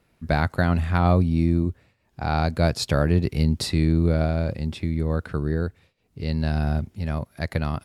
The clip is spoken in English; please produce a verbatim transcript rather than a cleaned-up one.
background, how you uh, got started into uh, into your career in uh, you know econo-